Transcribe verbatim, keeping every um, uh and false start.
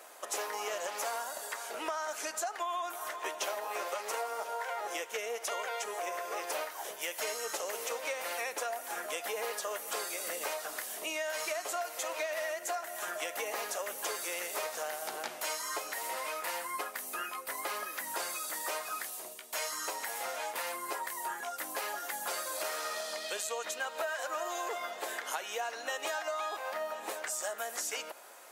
تنيتا ما ختمون بجون يبتا يجيتو جوجيتا يجيتو جوجيتا يجيتو جوجيتا يجيتو جوجيتا يجيتو جوجيتا بزوج نبرو هيالن يالو زمن سيك